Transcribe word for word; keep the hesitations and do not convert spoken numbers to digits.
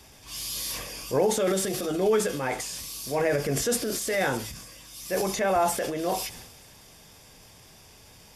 We're also listening for the noise it makes. We want to have a consistent sound. That will tell us that we're not